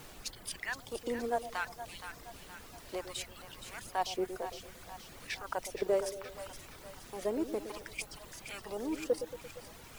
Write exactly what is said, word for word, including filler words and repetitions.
Цыганки именно так. Следующий час Сашенька вышла, как всегда, из незаметно перекрестилась и, оглянувшись,